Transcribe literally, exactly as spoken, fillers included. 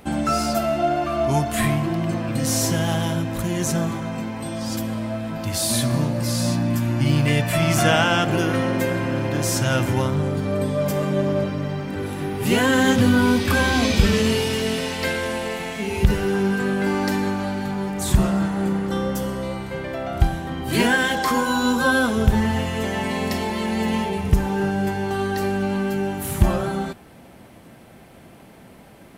Au puits de sa présence, des sources inépuisables de savoir, viens nous combler de toi, viens couronner de foi.